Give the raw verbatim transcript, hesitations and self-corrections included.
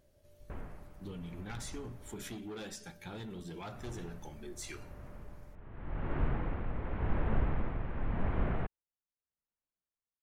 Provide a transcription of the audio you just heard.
Don Ignacio fue figura destacada en los debates de la convención.